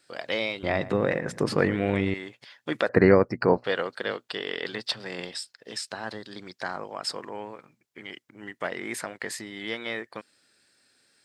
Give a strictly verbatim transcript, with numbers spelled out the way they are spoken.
hogareña y todo esto. Soy muy, muy patriótico, pero creo que el hecho de es- estar limitado a solo en mi país, aunque si bien he